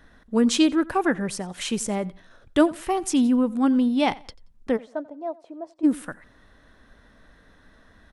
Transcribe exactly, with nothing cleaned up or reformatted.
When she had recovered herself, she said, "Don't fancy you have won me yet. There's something else you must do first."